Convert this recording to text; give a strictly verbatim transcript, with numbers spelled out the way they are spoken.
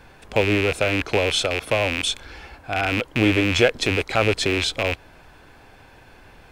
polyurethane closed cell foams, and we've injected the cavities of